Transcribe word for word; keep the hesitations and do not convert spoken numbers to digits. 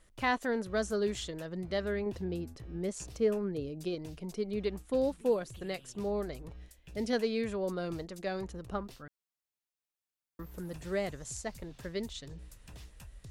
Catherine's resolution of endeavoring to meet Miss Tilney again continued in full force the next morning, until the usual moment of going to the pump room from the dread of a second prevention.